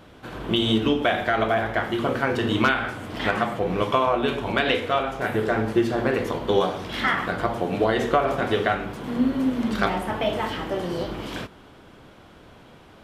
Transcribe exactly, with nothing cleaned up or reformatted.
มีรูปแบบการระบายอากาศที่ค่อนข้างจะดีมากนะครับผมแล้วก็เรื่องของแม่เหล็กก็ลักษณะเดียวกันคือใช้แม่เหล็กสองตัวนะครับผม voice ก็ลักษณะเดียวกันครับสเปคราคาตัวนี้